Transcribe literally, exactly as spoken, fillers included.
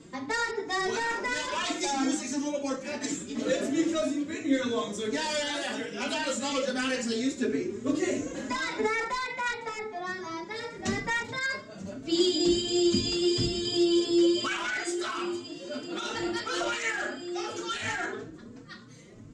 Why is he using some little more peppy? It's because you've been here long, so... Yeah, yeah, yeah. I'm not as knowledgeable as I used to be. Okay.